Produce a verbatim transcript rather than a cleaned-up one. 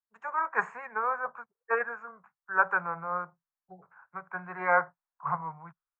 Yo creo que sí, ¿no? O sea, pues, eres un plátano, no no tendría como mucho.